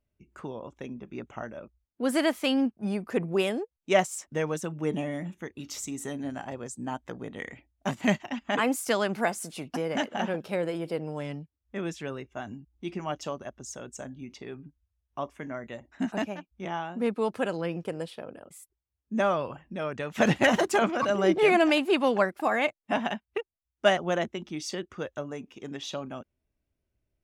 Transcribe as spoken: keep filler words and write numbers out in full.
cool thing to be a part of. Was it a thing you could win? Yes, there was a winner for each season, and I was not the winner. I'm still impressed that you did it. I don't care that you didn't win. It was really fun. You can watch old episodes on YouTube. Alt for Norge. Okay. Yeah. Maybe we'll put a link in the show notes. No, no, don't put it. Don't put a link. You're in. Gonna make people work for it. But what I think you should put a link in the show notes